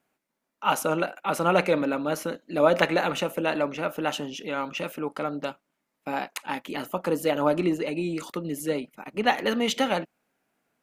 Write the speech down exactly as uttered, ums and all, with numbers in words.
اصلا اصلا لك لما لما مثلا لو قالت لك لا مش هقفل، لا لو مش هقفل عشان ش- يعني مش هقفل والكلام ده، فاكيد هتفكر ازاي؟ يعني هو هيجي لي ازاي، هيجي يخطبني ازاي؟ فاكيد لازم يشتغل.